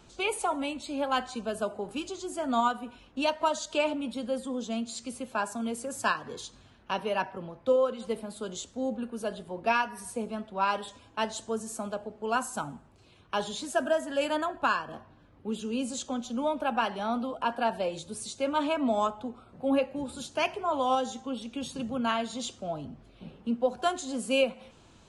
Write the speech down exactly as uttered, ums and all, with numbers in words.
especialmente relativas ao covid dezenove e a quaisquer medidas urgentes que se façam necessárias. Haverá promotores, defensores públicos, advogados e serventuários à disposição da população. A justiça brasileira não para. Os juízes continuam trabalhando através do sistema remoto com recursos tecnológicos de que os tribunais dispõem. Importante dizer